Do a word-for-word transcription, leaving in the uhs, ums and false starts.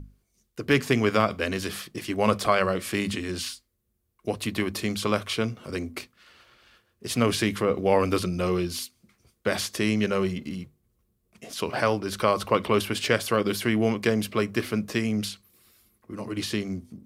the big thing with that then is if, if you want to tire out Fiji is what do you do with team selection? I think it's no secret Warren doesn't know his best team. You know, he, he, he sort of held his cards quite close to his chest throughout those three warm-up games, played different teams. We've not really seen